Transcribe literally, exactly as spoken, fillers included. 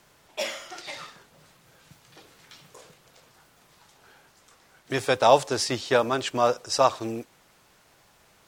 Mir fällt auf, dass ich ja manchmal Sachen